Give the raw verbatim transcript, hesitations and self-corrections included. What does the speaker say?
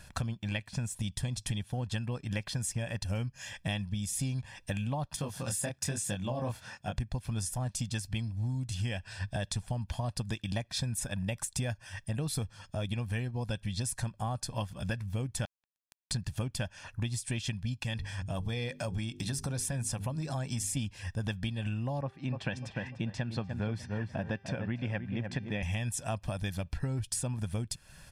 upcoming elections, the twenty twenty-four general elections here at home, and we're seeing a lot of uh, sectors, a lot of uh, people from the society just being wooed here uh, to form part of the elections uh, next year. And also, uh, you know, very well that we just come out of uh, that voter voter registration weekend uh, where uh, we just got a sense uh, from the I E C that there've been a lot of interest in terms of those uh, that uh, really have lifted their hands up. Uh, they've approached some of the vote